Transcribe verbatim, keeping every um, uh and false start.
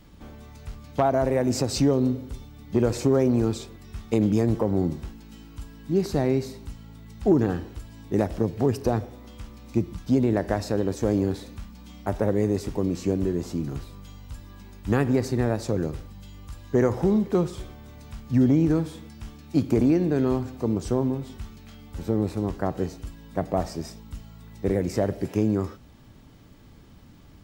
para realización de los sueños en bien común. Y esa es una de las propuestas que tiene la Casa de los Sueños a través de su comisión de vecinos. Nadie hace nada solo, pero juntos y unidos y queriéndonos como somos, nosotros somos capaces, capaces de realizar pequeños